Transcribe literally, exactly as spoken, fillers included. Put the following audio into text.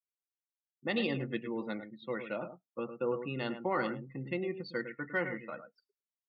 Many individuals and consortia, both Philippine and foreign, continue to search for treasure sites.